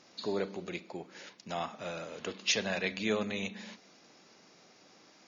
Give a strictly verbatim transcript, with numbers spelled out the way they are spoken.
Českou republiku, na dotčené regiony.